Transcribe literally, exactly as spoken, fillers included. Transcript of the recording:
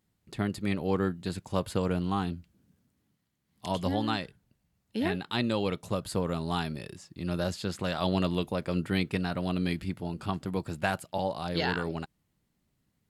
turned to me and ordered just a club soda and lime all the yeah. whole night. Yeah. And I know what a club soda and lime is. You know, that's just like, I want to look like I'm drinking. I don't want to make people uncomfortable because that's all I yeah. order when I...